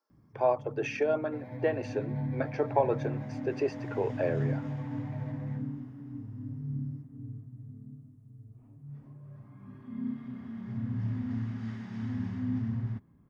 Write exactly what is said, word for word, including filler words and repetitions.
part of the Sherman-Denison Metropolitan Statistical Area.